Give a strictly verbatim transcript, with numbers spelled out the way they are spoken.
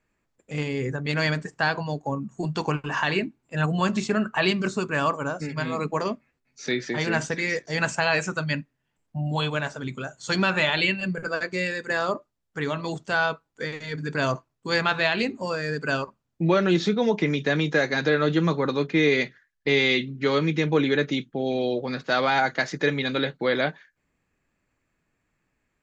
Eh, también obviamente está como con, junto con las Alien. En algún momento hicieron Alien versus Depredador, ¿verdad? Si mal no Ujú. recuerdo. Sí, sí, Hay una sí. serie, hay una saga de esa también. Muy buena esa película. Soy más de Alien en verdad que de Depredador, pero igual me gusta eh, Depredador. ¿Tú eres más de Alien o de Depredador? Bueno, yo soy como que mitad, mitad acá entre nos. Yo me acuerdo que eh, yo en mi tiempo libre, tipo, cuando estaba casi terminando la escuela,